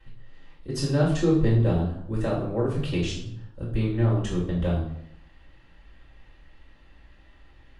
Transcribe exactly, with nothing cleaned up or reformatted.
It's enough to have been done without the mortification of being known to have been done.